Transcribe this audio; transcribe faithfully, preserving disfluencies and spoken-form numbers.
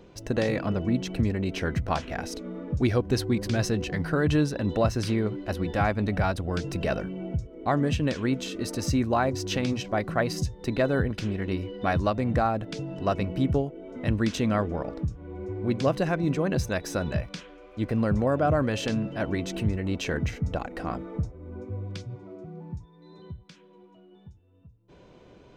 today on the Reach Community Church podcast. We hope this week's message encourages and blesses you as we dive into God's Word together. Our mission at Reach is to see lives changed by Christ together in community by loving God, loving people, and reaching our world. We'd love to have you join us next Sunday. You can learn more about our mission at reach community church dot com.